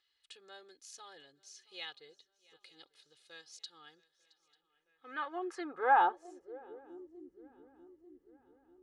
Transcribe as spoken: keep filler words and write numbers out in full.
After a moment's silence, he added, looking up for the first time, "I'm not wanting brass."